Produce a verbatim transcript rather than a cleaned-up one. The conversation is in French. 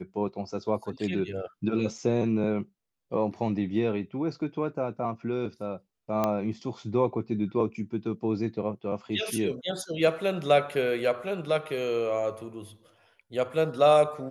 les potes, on s'assoit à C'est côté de, génial. de la Seine, euh, on prend des bières et tout. Est-ce que toi, tu as, un fleuve, tu as, une source d'eau à côté de toi où tu peux te poser, te, ra- te Bien rafraîchir? sûr, bien sûr, il y a plein de lacs, euh, il y a plein de lacs euh, à Toulouse. Il y a plein de lacs